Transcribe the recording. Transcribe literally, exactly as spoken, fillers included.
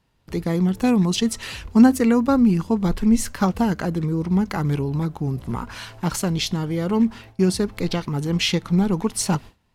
გაიმართა, რომელშიც მონაწილეობა მიიღო ბათუმის ქალთა აკადემიურმა კამერულმა გუნდმა. აღსანიშნავია, რომ იოსებ კეჭაყმაძემ შექმნა როგორც